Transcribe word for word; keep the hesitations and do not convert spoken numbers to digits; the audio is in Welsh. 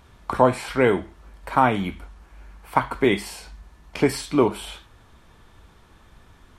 croesryw, caib, ffacbys, clustlws.